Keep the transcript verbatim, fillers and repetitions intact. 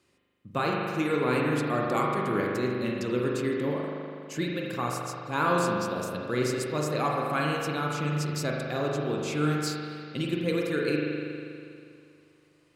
Bite Clear liners are doctor-directed and delivered to your door. Treatment costs thousands less than braces, plus they offer financing options, accept eligible insurance, and you can pay with your A...